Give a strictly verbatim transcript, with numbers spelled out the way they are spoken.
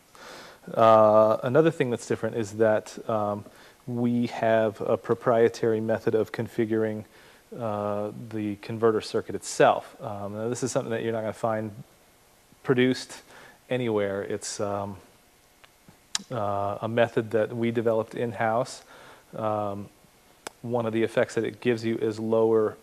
Uh, another thing that's different is that um, we have a proprietary method of configuring uh, the converter circuit itself. Um, now this is something that you're not going to find produced anywhere. It's um, uh, a method that we developed in-house. Um, one of the effects that it gives you is lower